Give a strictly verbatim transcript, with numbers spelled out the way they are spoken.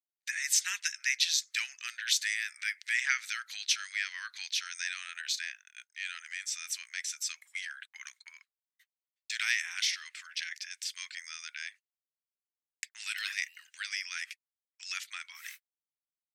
It's not that they just don't understand. Like, they have their culture and we have our culture, and they don't understand it. You know what I mean? So that's what makes it so weird, quote unquote. Dude, I astro projected smoking the other day. Literally, really like left my body.